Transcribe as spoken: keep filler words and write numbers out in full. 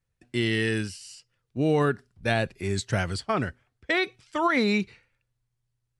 is Ward. That is Travis Hunter. Pick three.